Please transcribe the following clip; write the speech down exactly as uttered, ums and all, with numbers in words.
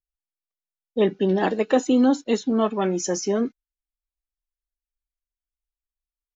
El Pinar de Casinos es una urbanización